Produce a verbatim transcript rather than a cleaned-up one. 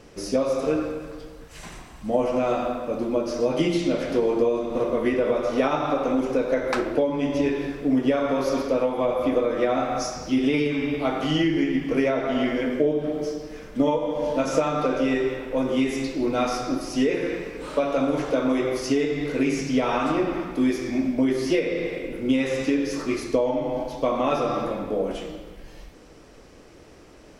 Сестры, можно подумать, логично, что должен проповедовать я, потому что, как вы помните, у меня после второго февраля с елеем обильный и преобильный опыт. Но на самом деле он есть у нас у всех, потому что мы все христиане, то есть мы все вместе с Христом, с помазанником Божьим.